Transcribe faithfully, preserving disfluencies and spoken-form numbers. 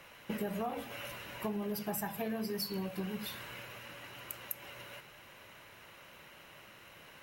de terror como los pasajeros de su autobús.